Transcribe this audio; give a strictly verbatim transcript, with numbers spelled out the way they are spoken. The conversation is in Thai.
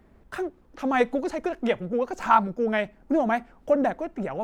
ข้างทำไมกูก็ใช้ก๋วยเตี๋ยวของกูก็ชามของกูไงนึกออกไหมคนแดกก๋วยเตี๋ยว